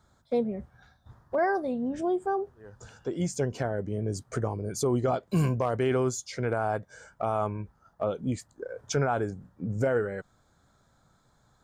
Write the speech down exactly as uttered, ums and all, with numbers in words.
Same here. Where are they usually from? The Eastern Caribbean is predominant. So we got Barbados, Trinidad. Um, uh, Trinidad is very rare.